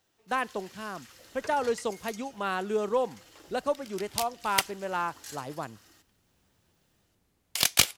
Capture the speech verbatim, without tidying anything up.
ด้านตรงข้ามพระเจ้าเลยส่งพายุมาเรือร่มแล้วเขาไปอยู่ในท้องปลาเป็นเวลาหลายวัน